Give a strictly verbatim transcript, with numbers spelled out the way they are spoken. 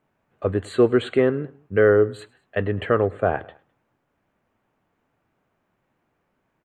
of its silver skin, nerves, and internal fat.